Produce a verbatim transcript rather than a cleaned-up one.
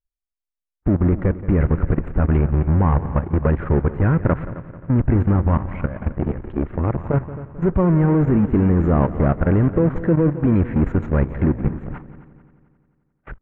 Публика первых представлений Малого и Большого театров, не признававшая оперетки и фарса, заполняла зрительный зал театра Лентовского в бенефисы своих любимцев.